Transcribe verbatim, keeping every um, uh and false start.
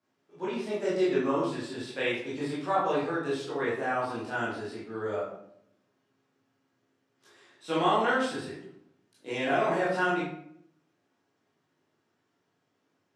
What do you think that did to Moses' faith? Because he probably heard this story a thousand times as he grew up. So Mom nurses him. And I don't have time to